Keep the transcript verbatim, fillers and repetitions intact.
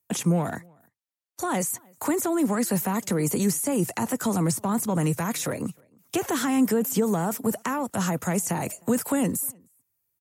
much more. Plus, Quince only works with factories that use safe, ethical, and responsible manufacturing. Get the high-end goods you'll love without the high price tag with Quince.